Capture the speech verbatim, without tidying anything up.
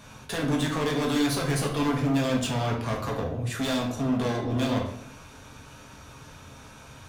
텔부지 거래 과정에서 회사 또는 횡령한 정황을 파악하고 휴양 콘도 운영업,